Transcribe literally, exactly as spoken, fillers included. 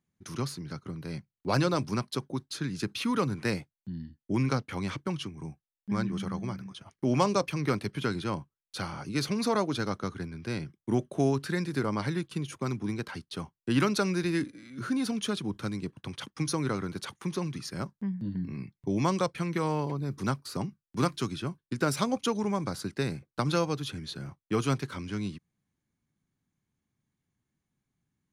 누렸습니다. 그런데 완연한 문학적 꽃을 이제 피우려는데 음. 온갖 병의 합병증으로 그만 음. 요절하고 마는 거죠. 오만과 편견 대표작이죠. 자, 이게 성서라고 제가 아까 그랬는데 로코, 트렌디 드라마, 할리퀸이 추구하는 모든 게 다 있죠. 이런 장르들이 흔히 성취하지 못하는 게 보통 작품성이라 그러는데 작품성도 있어요. 음. 음. 오만과 편견의 문학성, 문학적이죠. 일단 상업적으로만 봤을 때 남자가 봐도 재밌어요. 여주한테 감정이